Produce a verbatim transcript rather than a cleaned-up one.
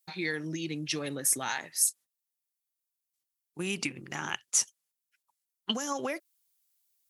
here leading joyless lives. We do not. Well, where